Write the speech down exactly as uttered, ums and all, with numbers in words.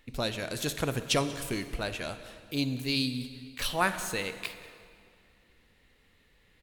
pleasure, as just kind of a junk food pleasure, in the classic